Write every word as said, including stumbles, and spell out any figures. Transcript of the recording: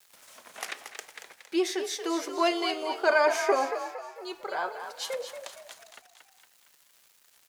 Пишет, что уж больно ему хорошо. Не правда?